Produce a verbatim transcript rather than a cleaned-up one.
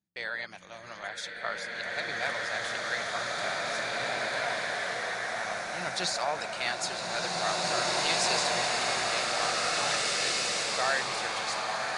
barium and aluminum are actually cars. You know, heavy metal is actually great for metals. You know, just all the cancers and other problems. Our immune system is gardens are just